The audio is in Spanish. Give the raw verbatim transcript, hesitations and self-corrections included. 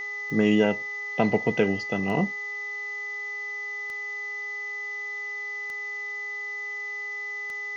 maybe ya tampoco te gusta, ¿no?